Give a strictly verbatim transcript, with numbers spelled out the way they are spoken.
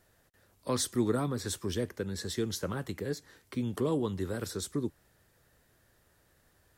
Els programes es projecten en sessions temàtiques que inclouen diverses produccions.